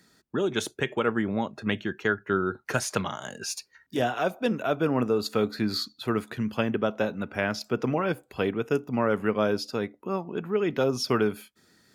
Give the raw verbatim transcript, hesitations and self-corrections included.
really just pick whatever you want to make your character customized. Yeah, I've been I've been one of those folks who's sort of complained about that in the past, but the more I've played with it, the more I've realized, like, well, it really does sort of